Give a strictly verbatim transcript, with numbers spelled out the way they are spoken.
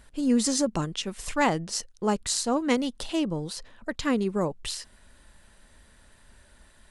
He uses a bunch of threads, like so many cables or tiny ropes.